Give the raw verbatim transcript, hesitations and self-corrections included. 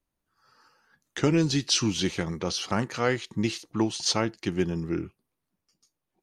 Können Sie zusichern, dass Frankreich nicht bloß Zeit gewinnen will?